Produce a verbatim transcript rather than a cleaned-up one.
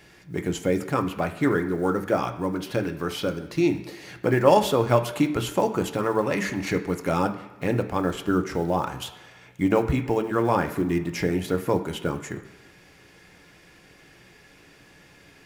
because faith comes by hearing the Word of God, Romans ten and verse seventeen. But it also helps keep us focused on a relationship with God and upon our spiritual lives. You know people in your life who need to change their focus, don't you?